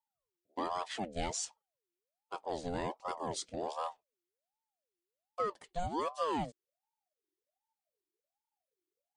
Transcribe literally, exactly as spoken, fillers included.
Мало чудес. Узнаю про скоро. От кто владеет?